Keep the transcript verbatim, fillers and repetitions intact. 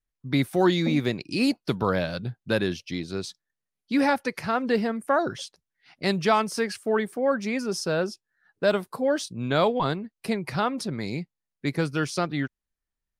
before you even eat the bread that is Jesus, you have to come to him first. In John six forty-four, Jesus says that, of course, no one can come to me because there's something you're